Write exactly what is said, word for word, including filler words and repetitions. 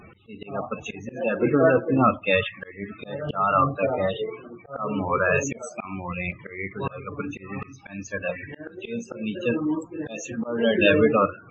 लीजिएगा purchases debit हो जाते हैं और कैश क्रेडिट कैश जा रहा होता है, कैश कम हो रहा है, एसेट्स कम हो रहे हैं, क्रेडिट हो जाएगा परचेजेस एक्सपेंस है डेबिट, परचेज फर्नीचर एसेट बढ़ रहा है डेबिट और